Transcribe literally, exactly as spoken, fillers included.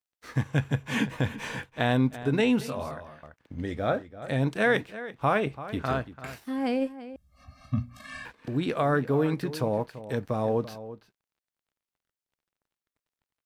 And the names are Miguel and Eric. Hi, you two. Hi. Hi. We are going to talk about